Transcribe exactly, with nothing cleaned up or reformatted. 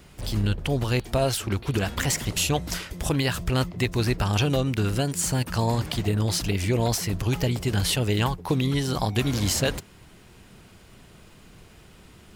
qu'il ne tomberait pas sous le coup de la prescription. Première plainte déposée par un jeune homme de vingt-cinq ans qui dénonce les violences et brutalités d'un surveillant commises en deux mille dix-sept.